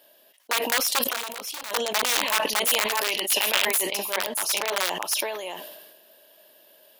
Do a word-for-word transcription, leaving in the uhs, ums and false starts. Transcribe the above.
Like most of the most, you know, many inhabited, many integrated settlements in England, Australia, Australia.